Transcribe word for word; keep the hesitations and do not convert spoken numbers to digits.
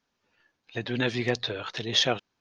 Les deux navigateurs téléchargent